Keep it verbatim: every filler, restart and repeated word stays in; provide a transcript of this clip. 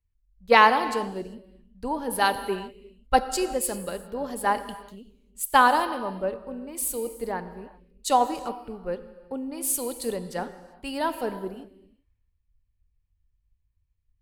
ਗਿਆਰਾਂ ਜਨਵਰੀ ਦੋ ਹਜ਼ਾਰ ਤੇਈ, ਪੱਚੀ ਦਸੰਬਰ ਦੋ ਹਜ਼ਾਰ ਇੱਕੀ, ਸਤਾਰਾਂ ਨਵੰਬਰ ਉੱਨੀ ਸੌ ਤਰਿਅਨਵੇਂ, ਚੌਵੀ ਅਕਤੂਬਰ ਉੱਨੀ ਸੌ ਚੁਰੰਜਾ, ਤੇਰਾਂ ਫਰਵਰੀ